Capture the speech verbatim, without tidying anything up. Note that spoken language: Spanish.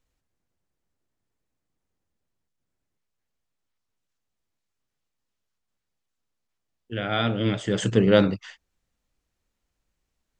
Claro, es una ciudad súper grande.